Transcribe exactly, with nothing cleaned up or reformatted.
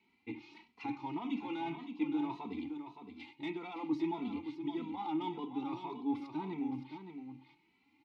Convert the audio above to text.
تکانا میکنن که دراخا بگیم. یعنی داره الان بسید ما میگه میگه ما الان با دراخا گفتنمون